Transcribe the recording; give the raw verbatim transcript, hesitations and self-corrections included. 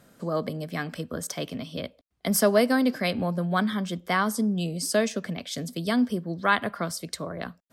the well-being of young people has taken a hit. And so we're going to create more than one hundred thousand new social connections for young people right across Victoria.